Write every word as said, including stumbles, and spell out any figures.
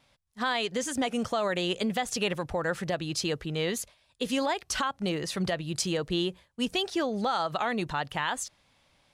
Hi, this is Megan Cloherty, investigative reporter for W T O P News. If you like top news from W T O P, we think you'll love our new podcast.